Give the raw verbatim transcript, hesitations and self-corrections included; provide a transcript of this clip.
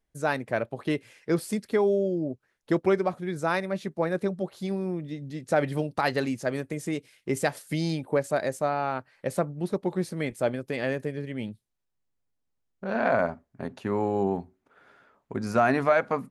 design, cara, porque eu sinto que eu, que eu pulei do barco do design, mas, tipo, ainda tem um pouquinho de, de, sabe, de vontade ali, sabe? Ainda tem esse, esse afinco, essa, essa, essa busca por conhecimento, sabe? Ainda tem, ainda tem dentro de mim. É, é que o, o design vai pra,